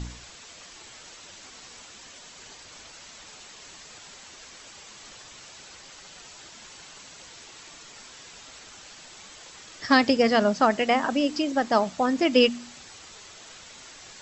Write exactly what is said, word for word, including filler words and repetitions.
हाँ ठीक है, चलो सॉर्टेड है। अभी एक चीज़ बताओ, कौन से डेट